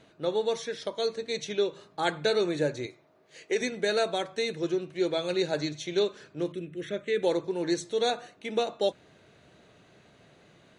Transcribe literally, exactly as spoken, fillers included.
নববর্ষের সকাল থেকেই ছিল আড্ডার মেজাজে। এদিন বেলা বাড়তেই ভোজনপ্রিয় বাঙালি হাজির ছিল নতুন পোশাকে বড় কোনো রেস্তোরাঁ কিংবা